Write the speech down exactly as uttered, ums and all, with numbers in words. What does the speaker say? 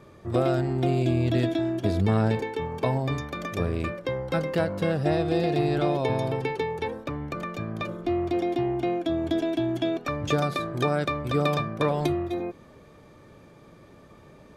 What I needed is my own way. I got to have it at all. Just wipe your own